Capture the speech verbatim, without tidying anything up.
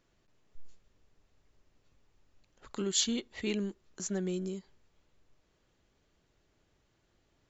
включи фильм знамение